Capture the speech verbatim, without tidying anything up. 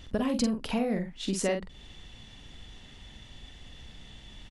"But I don't care," she said.